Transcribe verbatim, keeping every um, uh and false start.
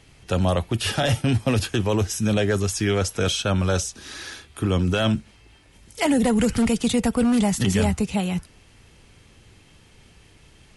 Te már a kutyáimmal, úgyhogy valószínűleg ez a szilveszter sem lesz külön, de... Előbbre ugrottunk egy kicsit, akkor mi lesz az játék helyett?